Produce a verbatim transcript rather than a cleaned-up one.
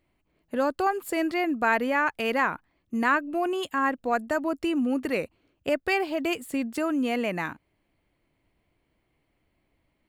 ᱨᱚᱛᱚᱱ ᱥᱮᱱ ᱨᱮᱱ ᱵᱟᱨᱭᱟ ᱮᱨᱟ ᱱᱟᱜᱽᱢᱚᱬᱤ ᱟᱨ ᱯᱚᱫᱽᱫᱟᱵᱚᱛᱤ ᱢᱩᱫᱽᱨᱮ ᱮᱯᱮᱨᱦᱮᱰᱮᱡ ᱥᱤᱨᱡᱟᱹᱣ ᱧᱮᱞ ᱮᱱᱟ ᱾